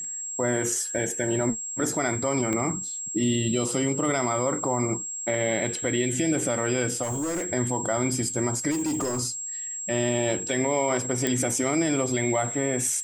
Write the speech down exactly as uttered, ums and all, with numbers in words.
Pues este, mi nombre es Juan Antonio, ¿no? Y yo soy un programador con eh, experiencia en desarrollo de software enfocado en sistemas críticos. Eh, tengo especialización en los lenguajes